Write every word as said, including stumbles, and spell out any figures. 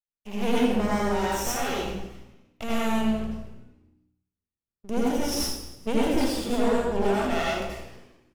helemaal laat zijn. En dit is, dit is zo belangrijk.